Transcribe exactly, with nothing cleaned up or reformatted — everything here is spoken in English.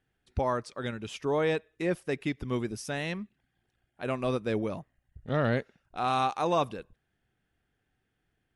parts are going to destroy it if they keep the movie the same. I don't know that they will. All right. Uh, I loved it.